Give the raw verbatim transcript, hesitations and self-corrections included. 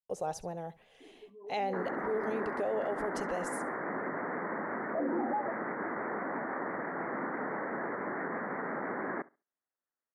was last winter, and we were going to go over to this